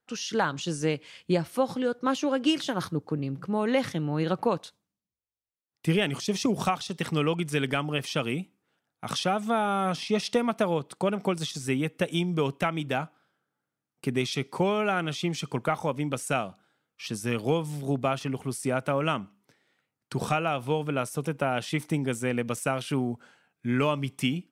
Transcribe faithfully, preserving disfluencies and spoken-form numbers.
תושלם, שזה יהפוך להיות משהו רגיל שאנחנו קונים, כמו לחם או ירקות. תראי, אני חושב שהוכח שטכנולוגית זה לגמרי אפשרי. עכשיו יש שתי מטרות. קודם כל זה שזה יהיה טעים באותה מידה, כדי שכל האנשים שכל כך אוהבים בשר, שזה רוב רובה של אוכלוסיית העולם, תוכל לעבור ולעשות את השיפטינג הזה לבשר שהוא לא אמיתי,